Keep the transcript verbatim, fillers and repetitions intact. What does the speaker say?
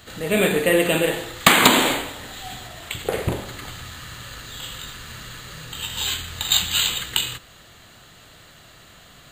Déjeme acercar la cámara.